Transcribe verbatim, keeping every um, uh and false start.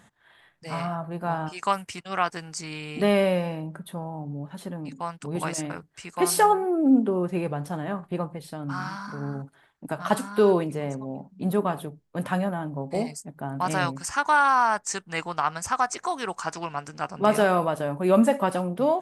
네. 아, 뭐, 우리가, 비건 비누라든지, 네, 그쵸. 뭐, 사실은, 비건 또 뭐, 뭐가 요즘에 있을까요? 비건, 패션도 되게 많잖아요. 비건 패션. 아, 뭐, 그러니까 아, 가죽도 비건 이제 뭐, 성분. 인조가죽은 당연한 네. 거고, 약간, 맞아요. 예. 그 사과즙 내고 남은 사과 찌꺼기로 가죽을 만든다던데요. 맞아요, 맞아요. 그리고 염색 과정도